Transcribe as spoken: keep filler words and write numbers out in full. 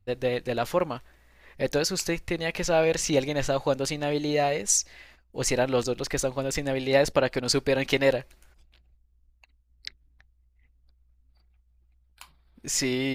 de, de- de la forma. Entonces usted tenía que saber si alguien estaba jugando sin habilidades o si eran los dos los que estaban jugando sin habilidades para que no supieran quién era. Sí,